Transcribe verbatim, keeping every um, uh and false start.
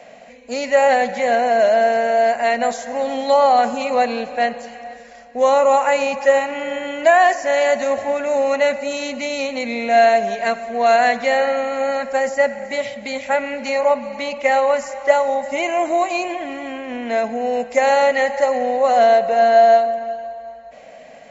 إذا جاء نصر الله والفتح ورأيت الناس يدخلون في دين الله أفواجا فسبح بحمد ربك واستغفره إنه كان توابا.